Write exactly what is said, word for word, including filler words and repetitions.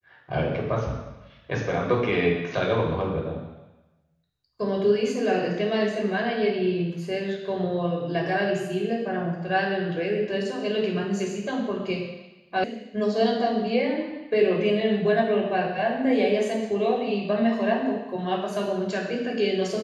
A ver qué pasa. Esperando que salga lo mejor, ¿verdad? Como tú dices, la- el tema de ser manager y ser como la cara visible para mostrar en redes y todo eso es lo que más necesitan porque no suenan tan bien, pero tienen buena propaganda y ahí hacen furor y van mejorando, como ha pasado con muchos artistas que no son